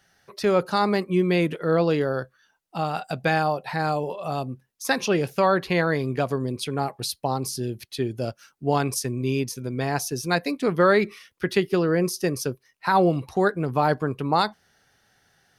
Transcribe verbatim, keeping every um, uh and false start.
To a comment you made earlier uh, about how um, essentially authoritarian governments are not responsive to the wants and needs of the masses. And I think to a very particular instance of how important a vibrant democracy